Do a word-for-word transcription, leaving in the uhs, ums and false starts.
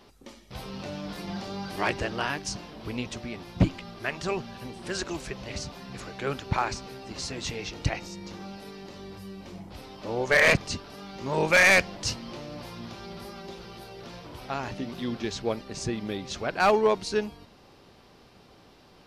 Right then, lads, we need to be in peak mental and physical fitness if we're going to pass the association test. Move it! Move it! I think you just want to see me sweat, Al Robson.